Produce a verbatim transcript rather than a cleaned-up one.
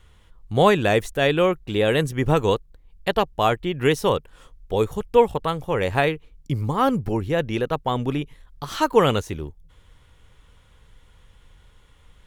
মই লাইফষ্টাইলৰ ক্লিয়াৰেন্স বিভাগত এটা পাৰ্টি ড্ৰেচত পঁইসত্তৰ শতাংশ ৰেহাইৰ ইমান বঢ়িয়া ডীল এটা পাম বুলি আশা কৰা নাছিলোঁ।